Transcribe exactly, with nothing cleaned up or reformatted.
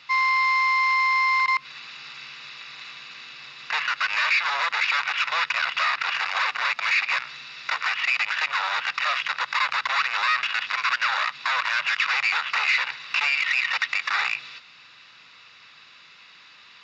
This is the National Weather Service Forecast Office in White Lake, Michigan. The preceding signal was a test of the public warning alarm system for NOAA, all hazards radio station, K E C sixty-three.